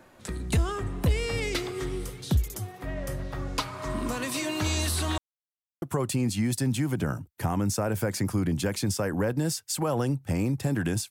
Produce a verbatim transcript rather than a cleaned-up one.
But if you need some the proteins used in Juvederm. Common side effects include injection site redness, swelling, pain, tenderness,